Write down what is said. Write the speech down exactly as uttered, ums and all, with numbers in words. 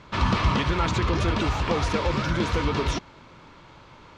jedenaście koncertów w Polsce od dwudziestego do